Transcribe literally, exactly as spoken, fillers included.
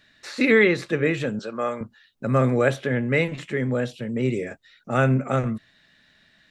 serious divisions among among Western mainstream Western media on on